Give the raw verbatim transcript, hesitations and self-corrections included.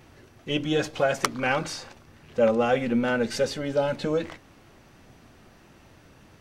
A B S plastic mounts that allow you to mount accessories onto it.